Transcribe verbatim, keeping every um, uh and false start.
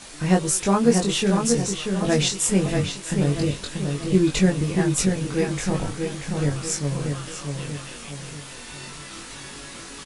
I had the strongest assurances that I should save him, and I did. He returned the answer in great trouble, very slowly.